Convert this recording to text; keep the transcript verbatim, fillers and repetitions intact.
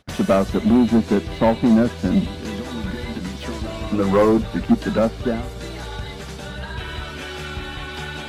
It's about that loses its saltiness and is only good to be thrown out on the road to keep the dust down.